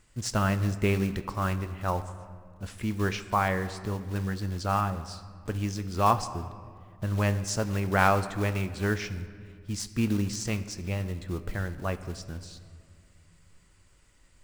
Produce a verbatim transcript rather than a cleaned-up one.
Stein has daily declined in health. A feverish fire still glimmers in his eyes, but he is exhausted, and when suddenly roused to any exertion, he speedily sinks again into apparent lifelessness.